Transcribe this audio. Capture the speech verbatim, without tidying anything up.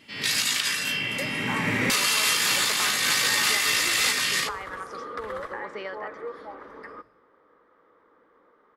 Päivänä susta tuntuu siltä, että